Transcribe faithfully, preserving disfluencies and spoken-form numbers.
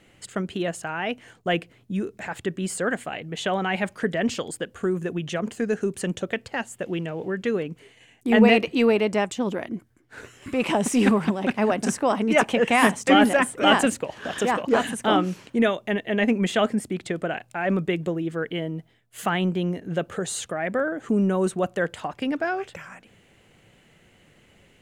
from P S I, like, you have to be certified. Michelle and I have credentials that prove that we jumped through the hoops and took a test that we know what we're doing. You and wait, then, you waited to have children because you were like, I went to school. I need yes, to kick ass doing lots, this. Lots yeah. of school. Lots of yeah, school. Lots of school. Um, you know, and, and I think Michelle can speak to it, but I, I'm a big believer in finding the prescriber who knows what they're talking about. Oh my God.